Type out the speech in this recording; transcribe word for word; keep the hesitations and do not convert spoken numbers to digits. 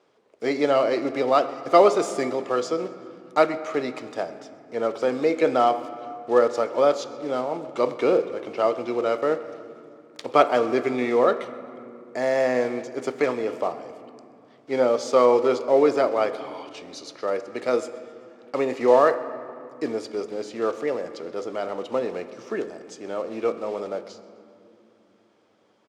You know, it would be a lot. If I was a single person, I'd be pretty content. You know, because I make enough where it's like, oh, that's, you know, I'm, I'm good. I can travel, I can do whatever. But I live in New York, and it's a family of five. You know, so there's always that like, oh, Jesus Christ. Because, I mean, if you are in this business, you're a freelancer. It doesn't matter how much money you make, you freelance, you know, and you don't know when the next